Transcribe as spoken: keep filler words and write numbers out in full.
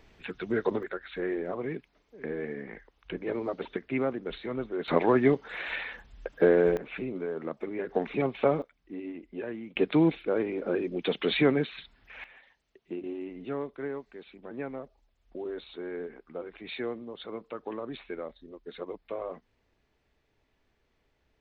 incertidumbre económica que se abre, eh, tenían una perspectiva de inversiones, de desarrollo, eh, en fin, de la pérdida de confianza, y, y hay inquietud, hay, hay muchas presiones, y yo creo que si mañana pues eh, la decisión no se adopta con la víscera, sino que se adopta